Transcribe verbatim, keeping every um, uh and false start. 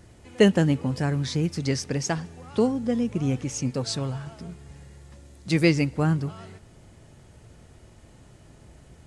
tentando encontrar um jeito de expressar toda a alegria que sinto ao seu lado. De vez em quando,